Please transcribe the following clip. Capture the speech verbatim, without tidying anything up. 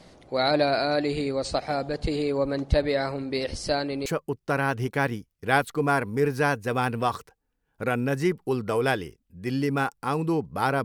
وعلى آله وصحابته ومن تبعهم بإحسان. उत्तराधिकारी राजकुमार मिर्जा जवान बख्त र नजिब उल दौलाले दिल्लीमा आउँदो बाह्र